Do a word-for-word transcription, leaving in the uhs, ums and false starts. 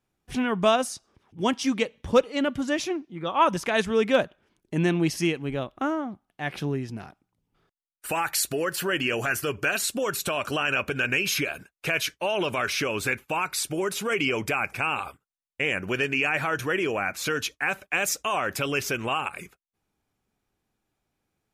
or buzz. Once you get put in a position, you go, oh, this guy's really good. And then we see it and we go, oh, actually he's not. Fox Sports Radio has the best sports talk lineup in the nation. Catch all of our shows at fox sports radio dot com. And within the iHeartRadio app, search F S R to listen live.